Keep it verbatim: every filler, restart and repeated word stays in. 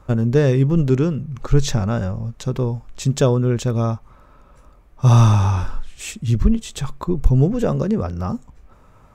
하는데 이분들은 그렇지 않아요. 저도 진짜 오늘 제가 아 이분이 진짜 그 법무부 장관이 맞나?